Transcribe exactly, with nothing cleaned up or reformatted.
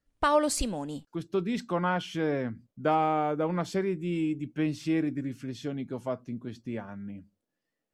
Paolo Simoni. Questo disco nasce da, da una serie di, di pensieri, di riflessioni che ho fatto in questi anni.